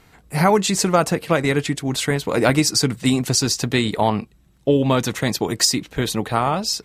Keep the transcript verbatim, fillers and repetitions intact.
How would you sort of articulate the attitude towards transport? I guess it's sort of the emphasis to be on all modes of transport except personal cars.